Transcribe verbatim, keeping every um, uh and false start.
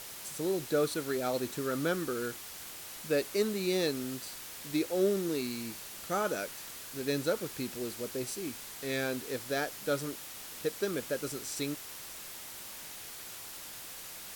It's a little dose of reality to remember that in the end, the only product that ends up with people is what they see. And if that doesn't hit them, if that doesn't sink